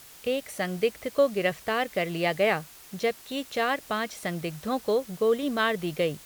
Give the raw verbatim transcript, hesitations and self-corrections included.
एक संदिग्ध को गिरफ्तार कर लिया गया, जबकि चार पाँच संदिग्धों को गोली मार दी गई।